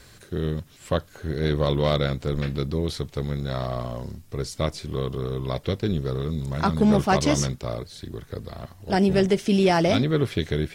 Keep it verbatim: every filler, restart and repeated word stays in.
fac evaluarea în termen de două săptămâni a prestațiilor la toate nivelurile, numai la nivel parlamentar, sigur că da. Oricum, la nivel de filiale? La nivelul fiecărei